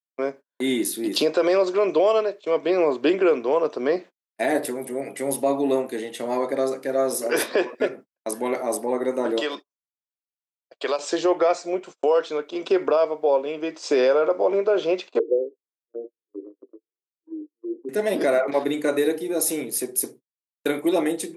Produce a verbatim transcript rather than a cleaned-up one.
né? Isso, isso. E tinha também umas grandonas, né? Tinha uma bem, umas bem grandonas também. É, tinha, um, tinha, um, tinha uns bagulão que a gente chamava que eram, que eram as, as, as bolas as bola grandalhonas. Aquilo, aquilo lá, se você jogasse muito forte, né? Quem quebrava a bolinha, em vez de ser ela, era a bolinha da gente que quebrava. E também, cara, era uma brincadeira que, assim, você, você tranquilamente